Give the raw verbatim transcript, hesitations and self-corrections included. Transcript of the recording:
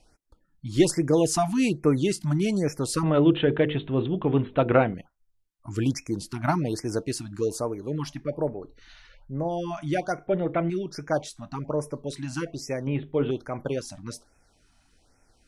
Если голосовые, то есть мнение, что самое лучшее качество звука в Инстаграме. В личке Инстаграма, если записывать голосовые. Вы можете попробовать. Но я как понял, там не лучше качество. Там просто после записи они используют компрессор.